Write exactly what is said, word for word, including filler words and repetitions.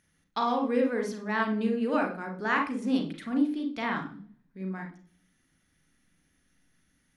All rivers around New York are black as ink twenty feet down, remarked